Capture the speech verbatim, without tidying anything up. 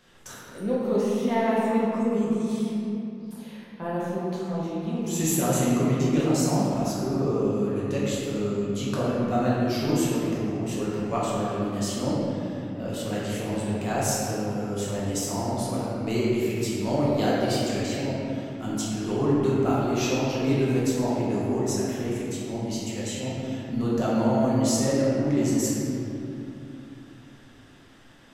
Donc c'est à la fois une comédie, à la fois une tragédie. C'est ça, c'est une comédie grinçante parce que euh, le texte euh, dit quand même pas mal de choses sur, les, sur le pouvoir, sur la domination, euh, sur la différence de caste, euh, sur la naissance, voilà. Mais effectivement, il y a des situations un petit peu drôles de par l'échange et de vêtements et de rôles, ça crée effectivement des situations, notamment une scène où les